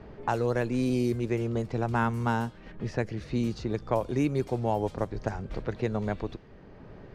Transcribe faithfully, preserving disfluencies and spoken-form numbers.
Allora lì mi viene in mente la mamma, i sacrifici, le co lì mi commuovo proprio tanto perché non mi ha potu